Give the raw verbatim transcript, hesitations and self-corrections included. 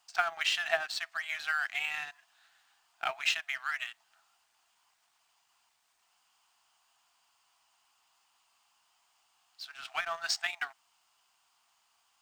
This time we should have super user and uh, we should be rooted. So just wait on this thing to